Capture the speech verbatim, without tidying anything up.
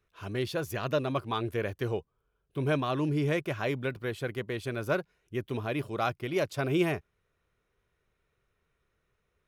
ہمیشہ زیادہ نمک مانگتے رہتے ہو! تمہیں معلوم ہی ہے کہ ہائی بلڈ پریشر کے پیش نظر یہ تمہاری خوراک کے لیے اچھا نہیں ہے۔